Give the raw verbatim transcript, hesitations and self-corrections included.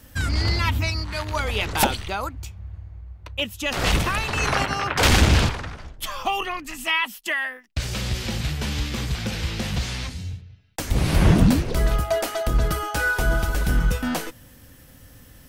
Nothing to worry about, Goat. It's just a tiny little total disaster.